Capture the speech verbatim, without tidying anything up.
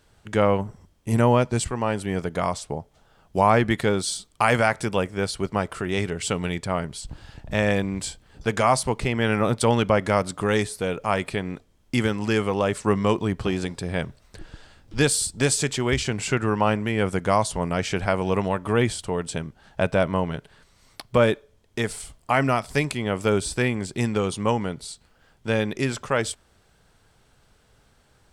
go, you know what? This reminds me of the gospel. Why? Because I've acted like this with my Creator so many times. And the gospel came in, and it's only by God's grace that I can even live a life remotely pleasing to Him. This this situation should remind me of the gospel, and I should have a little more grace towards Him at that moment. But if I'm not thinking of those things in those moments, then is Christ